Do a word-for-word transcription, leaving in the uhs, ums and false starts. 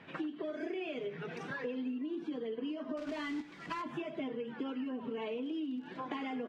y correr el inicio del río Jordán hacia territorio israelí para los